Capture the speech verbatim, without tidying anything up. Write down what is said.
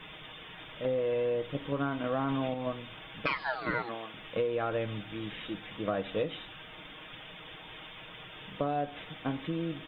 e, Teporan Ranon A R M V six devices, but until